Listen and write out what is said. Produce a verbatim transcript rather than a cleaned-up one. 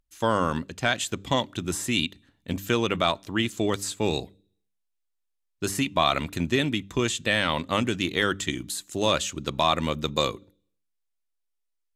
firm, attach the pump to the seat and fill it about three-fourths full. The seat bottom can then be pushed down under the air tubes, flush with the bottom of the boat.